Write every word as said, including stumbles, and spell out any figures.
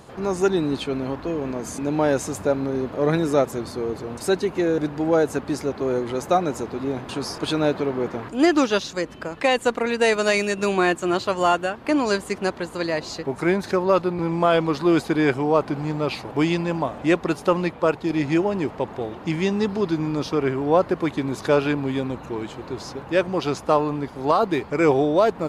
У нас взагалі нічого не готове, у нас немає системної організації всього цього. Все тільки відбувається після того, як вже станеться, тоді щось починають робити. Не дуже швидко. Кається про людей, вона і не думає, це наша влада. Кинули всіх на призволяще. Українська влада не має можливості реагувати ні на що, бо її нема. Є представник партії регіонів Попов, і він не буде ні на що реагувати, поки не скаже йому Януковичу. Це все. Як може ставленик влади реагувати на